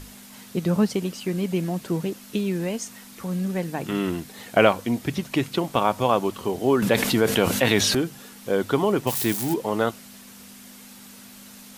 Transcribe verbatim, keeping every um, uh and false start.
et de resélectionner des mentorés E E S pour une nouvelle vague. Mmh. Alors, une petite question par rapport à votre rôle d'activateur R S E. Euh, comment le portez-vous en un